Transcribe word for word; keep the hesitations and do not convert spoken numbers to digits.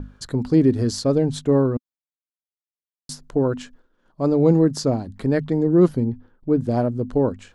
completed his southern storeroom porch on the windward side, connecting the roofing with that of the porch.